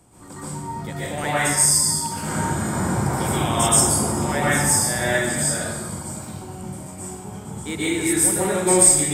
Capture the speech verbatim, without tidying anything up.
Get points. Keep lots of points, and you're set. It is one of the most